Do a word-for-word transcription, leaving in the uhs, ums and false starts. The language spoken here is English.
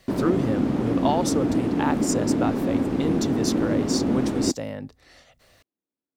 Through him, we have also obtained access by faith into this grace in which we stand,